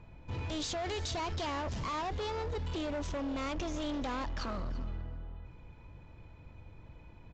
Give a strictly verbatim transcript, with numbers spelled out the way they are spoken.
Be sure to check out Alabama the Beautiful Magazine dot com.